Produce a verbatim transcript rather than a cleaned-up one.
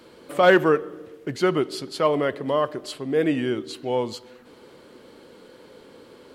Favourite exhibits at Salamanca Markets for many years was